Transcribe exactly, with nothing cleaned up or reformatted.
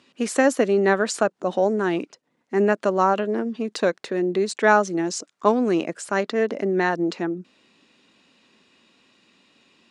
He says that he never slept the whole night, and that the laudanum he took to induce drowsiness only excited and maddened him.